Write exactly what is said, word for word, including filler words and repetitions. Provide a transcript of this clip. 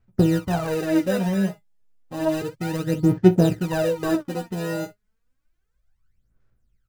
Toyota high rider है। और फिर अगर दूसरी कार के बारे में बात करें तो